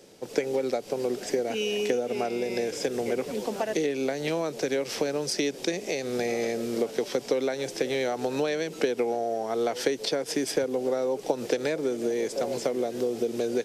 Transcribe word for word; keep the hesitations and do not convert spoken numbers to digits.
No tengo el dato, no le quisiera y, quedar mal en ese número. El año anterior fueron siete, en, en lo que fue todo el año, este año llevamos nueve, pero a la fecha sí se ha logrado contener, desde estamos hablando desde el mes de